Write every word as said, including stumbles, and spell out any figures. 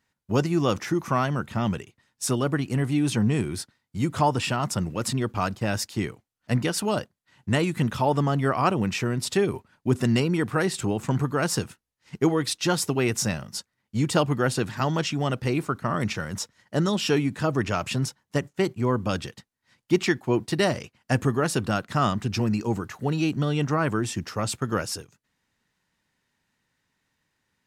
Whether you love true crime or comedy, celebrity interviews or news, you call the shots on what's in your podcast queue. And guess what? Now you can call them on your auto insurance too with the Name Your Price tool from Progressive. It works just the way it sounds. You tell Progressive how much you want to pay for car insurance, and they'll show you coverage options that fit your budget. Get your quote today at Progressive dot com to join the over twenty-eight million drivers who trust Progressive.